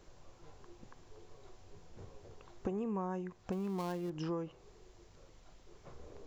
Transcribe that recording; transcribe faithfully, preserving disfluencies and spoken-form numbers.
понимаю понимаю джой